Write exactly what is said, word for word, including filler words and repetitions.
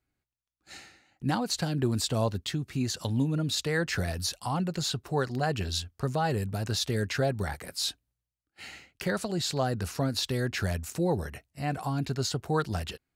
Now it's time to install the two-piece aluminum stair treads onto the support ledges provided by the stair tread brackets. Carefully slide the front stair tread forward and onto the support ledges.